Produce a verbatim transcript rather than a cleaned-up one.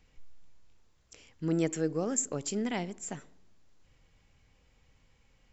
мне твой голос очень нравится